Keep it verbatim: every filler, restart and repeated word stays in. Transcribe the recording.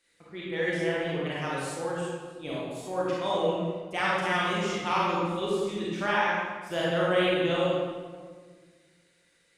Concrete barriers and everything. We're gonna have a storage, you know, storage home downtown in Chicago, close to the track, so that they're ready to go